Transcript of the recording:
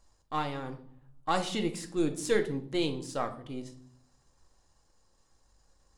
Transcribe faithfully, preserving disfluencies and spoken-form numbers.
Ion, I should exclude certain things, Socrates.